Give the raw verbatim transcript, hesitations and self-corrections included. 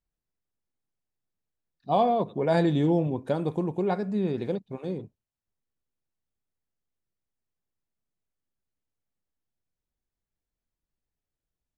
اه، والاهلي اليوم والكلام ده كله، كل الحاجات دي لجان الكترونيه.